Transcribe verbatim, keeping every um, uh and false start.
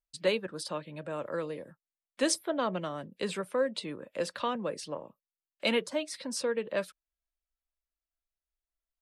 David was talking about earlier. This phenomenon is referred to as Conway's Law, and it takes concerted effort